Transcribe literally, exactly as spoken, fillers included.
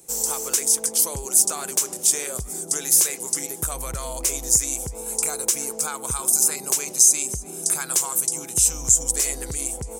Population control, it started with the jail. Really slavery that covered all A to Z. Gotta be a powerhouse, this ain't no agency. Kinda hard for you to choose who's the enemy.